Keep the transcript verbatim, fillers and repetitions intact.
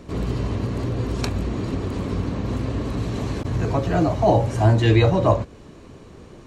こちらの方さんじゅうびょうほど